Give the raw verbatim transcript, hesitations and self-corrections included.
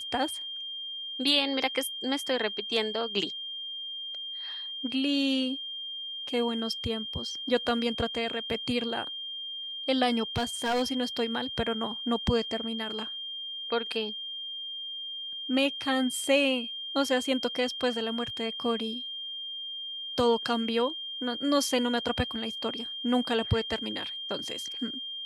¿Estás? Bien, mira que es- me estoy repitiendo Glee. Glee, qué buenos tiempos. Yo también traté de repetirla el año pasado, si no estoy mal, pero no, no pude terminarla. Porque, Me cansé. O sea, siento que después de la muerte de Cory, todo cambió. No, no sé, no me atrapé con la historia. Nunca la pude terminar. Entonces, hmm.